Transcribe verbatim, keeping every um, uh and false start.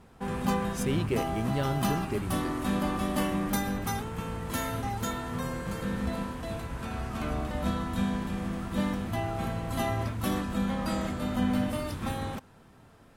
செய்க எஞ்ஞான்றும் தெரிந்து.